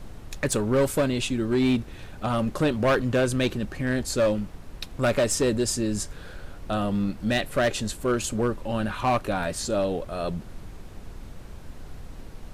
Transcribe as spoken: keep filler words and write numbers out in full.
It's a real fun issue to read. Um, Clint Barton does make an appearance. So, like I said, this is um, Matt Fraction's first work on Hawkeye. So, uh,